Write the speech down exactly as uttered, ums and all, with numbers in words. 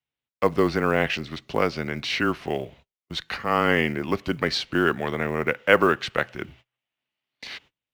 of those interactions was pleasant and cheerful. It was kind. It lifted my spirit more than I would have ever expected.